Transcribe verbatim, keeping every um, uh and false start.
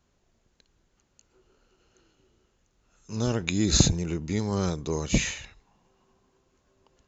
наргиз нелюбимая дочь